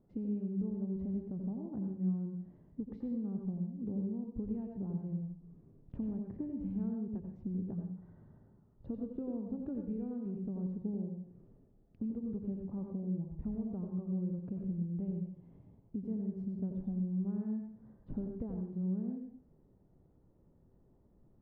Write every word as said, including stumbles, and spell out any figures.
혹시 운동이 너무 재밌어서 아니면 욕심나서 너무 무리하지 마세요. 정말 큰 재앙이 닥칩니다. 저도 좀 성격이 미련한 게 있어가지고 운동도 계속하고 막 병원도 안 가고 이렇게 됐는데 이제는 진짜 정말 절대 안정을